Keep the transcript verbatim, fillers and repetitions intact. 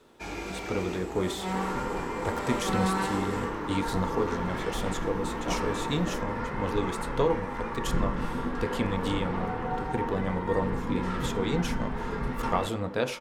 з приводу якоїсь тактичності їх знаходження в Херсонській області чи щось інше, можливості того, фактично такими діями, укріпленням оборонних ліній і всього іншого, вказує на те, що